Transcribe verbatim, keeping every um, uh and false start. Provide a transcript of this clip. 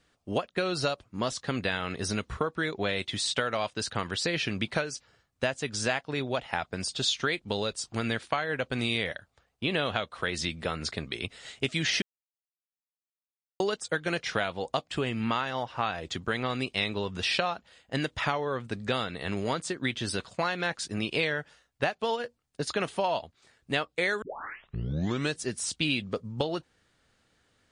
What goes up must come down is an appropriate way to start off this conversation because that's exactly what happens to straight bullets when they're fired up in the air. You know how crazy guns can be. If you shoot, bullets are going to travel up to a mile high to bring on the angle of the shot and the power of the gun, and once it reaches a climax in the air, that bullet, it's going to fall. Now, air limits its speed, but bullet